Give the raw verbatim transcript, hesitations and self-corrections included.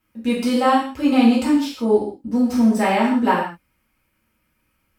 बिब्दिला फैनायनि थांखिखौ बुंफुं जाया होमब्ला.